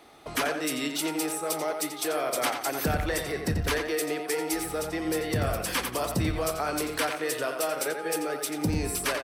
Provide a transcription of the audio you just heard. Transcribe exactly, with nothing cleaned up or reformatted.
Mali yichinisa matichara Ankatle hiti trege ni pengisa timeyar Bastiva ani katle jaga repe na chinisa